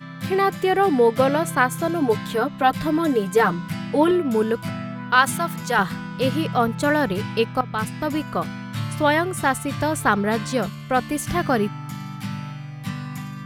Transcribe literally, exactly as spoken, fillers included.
दाक्षिणात्यର ମୋଗଲ ଶାସନ ମୁଖ୍ୟ ପ୍ରଥମ ନିଜାମ ଉଲ୍ ମୁଲ୍କ ଆସଫ୍ ଜାହ୍ ଏହି ଅଞ୍ଚଳରେ ଏକ ବାସ୍ତବିକ ସ୍ୱୟଂଶାସିତ ସାମ୍ରାଜ୍ୟ ପ୍ରତିଷ୍ଠା କରି